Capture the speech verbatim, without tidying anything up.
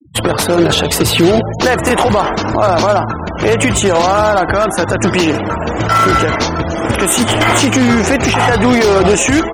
Personne à chaque session. Lève, t'es trop bas. Voilà, voilà. Et tu tires, voilà, comme ça, t'as tout pigé. Nickel. Parce que si, si tu fais toucher ta douille euh, dessus,